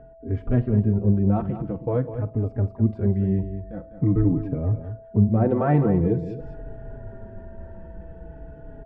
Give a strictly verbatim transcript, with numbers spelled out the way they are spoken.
spreche und, den, und die Nachrichten verfolgt, hat man das ganz gut irgendwie ja. im Blut. Ja. Und meine Meinung ist,